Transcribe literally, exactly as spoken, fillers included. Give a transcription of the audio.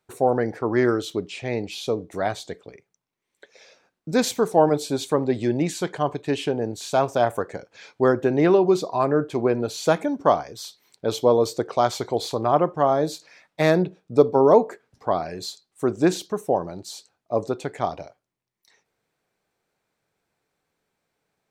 performing careers would change so drastically. This performance is from the UNISA competition in South Africa, where Danilo was honored to win the second prize, as well as the Classical Sonata Prize and the Baroque Prize for this performance of the toccata.